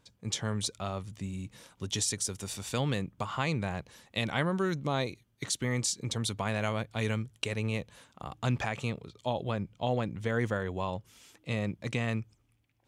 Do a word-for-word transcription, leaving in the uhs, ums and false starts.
in terms of the logistics of the fulfillment behind that. And I remember my experience in terms of buying that item, getting it, uh, unpacking it, was all went all went very, very well. And again,